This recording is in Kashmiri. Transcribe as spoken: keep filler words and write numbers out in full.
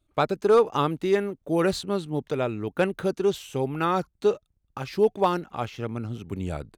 پتہٕ ترٲو آمٹیَن کوڑھس منٛز مبتلا لوٗکَن خٲطرٕ سومناتھ تہٕ اشوکوان آشرمَن ہٕنٛز بُنیاد۔